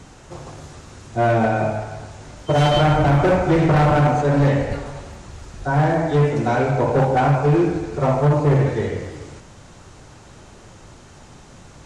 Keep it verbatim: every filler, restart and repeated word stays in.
peraturan takut di peraturan saja. Saya dia sendiri pokok dan ke kelompok C D C.